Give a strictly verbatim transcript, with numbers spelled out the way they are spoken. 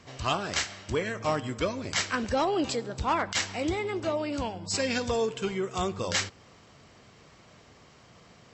Hi, where are you going? I'm going to the park, and then I'm going home. Say hello to your uncle.